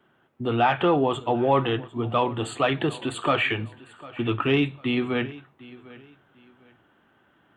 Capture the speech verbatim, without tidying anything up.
The latter was awarded without the slightest discussion to the great David